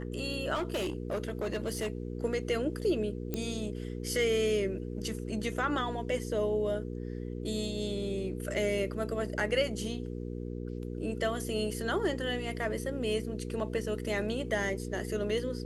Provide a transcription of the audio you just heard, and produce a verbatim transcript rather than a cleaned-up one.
e ok. Outra coisa é você cometer um crime e ser, difamar uma pessoa e é, como é que eu posso agredir. Então, assim, isso não entra na minha cabeça mesmo, de que uma pessoa que tem a minha idade, nasceu no mesmo